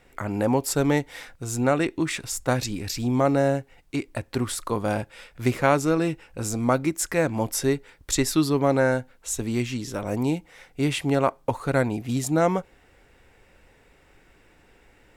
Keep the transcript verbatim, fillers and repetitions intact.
a nemocemi znali už staří Římané i Etruskové, vycházeli z magické moci přisuzované svěží zeleni, jež měla ochranný význam